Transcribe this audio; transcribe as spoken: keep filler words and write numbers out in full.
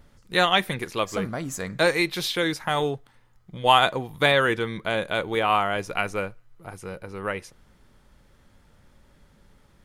Yeah, I think it's lovely. It's amazing. Uh, it just shows how wi- varied um, uh, uh, we are as as a as a as a race.